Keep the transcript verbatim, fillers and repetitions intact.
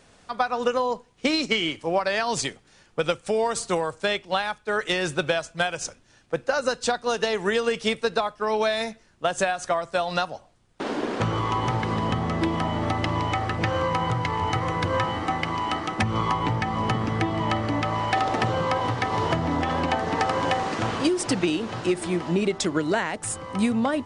How about a little hee-hee for what ails you? Whether forced or fake laughter is the best medicine. But does a chuckle a day really keep the doctor away? Let's ask Arthel Neville. Used to be, if you needed to relax, you might